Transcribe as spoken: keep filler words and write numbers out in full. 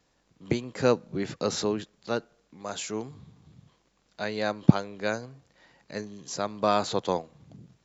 beancurd with Assorted Mushroom Ayam Panggang and Sambal Sotong